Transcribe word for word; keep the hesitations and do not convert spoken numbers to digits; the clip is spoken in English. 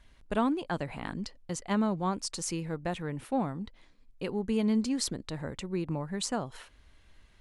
But on the other hand, as Emma wants to see her better informed, it will be an inducement to her to read more herself.